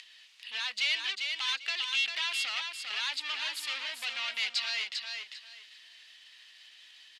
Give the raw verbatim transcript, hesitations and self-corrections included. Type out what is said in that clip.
राजेंद्र पाकल ईटा सँ राजमहल सेहो बनौने छथि।